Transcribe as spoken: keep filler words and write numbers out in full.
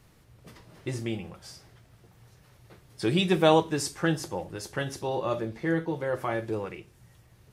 is meaningless. So he developed this principle, this principle of empirical verifiability.